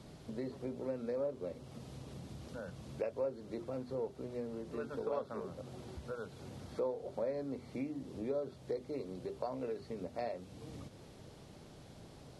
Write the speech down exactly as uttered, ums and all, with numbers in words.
these people are never going. No. That was a difference of opinion within Subhas. So when he was taking the Congress in hand,